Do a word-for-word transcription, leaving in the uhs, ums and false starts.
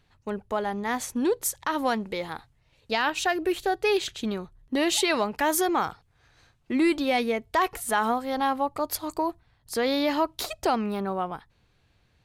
On pola nás nuc a von beha. Ja však bych to tež činil, než je vonka zima. Ľudia je tak zahorená v okocoku, co je jeho kitom menovala.